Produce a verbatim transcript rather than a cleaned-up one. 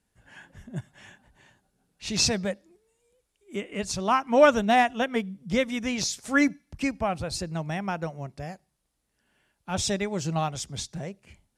She said, but it's a lot more than that. Let me give you these free coupons. I said, no, ma'am, I don't want that. I said, it was an honest mistake.